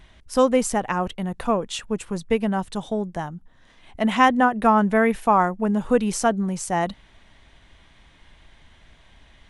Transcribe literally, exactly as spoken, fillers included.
So they set out in a coach which was big enough to hold them, and had not gone very far when the hoodie suddenly said,